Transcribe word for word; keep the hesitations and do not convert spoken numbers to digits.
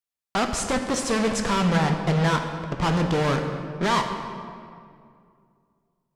Up stepped the servant's comrade and knocked upon the door. Rat!